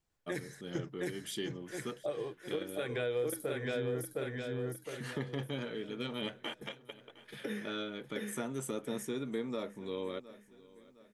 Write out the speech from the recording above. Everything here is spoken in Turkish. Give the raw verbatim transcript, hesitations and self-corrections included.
Aslında eğer böyle bir şeyin olursa. O, o Ee, yüzden galiba o süper yüzden gücüm galiba yok. süper gücüm yok. Öyle değil mi? Ee, bak sen de zaten söyledin, benim de aklımda o var.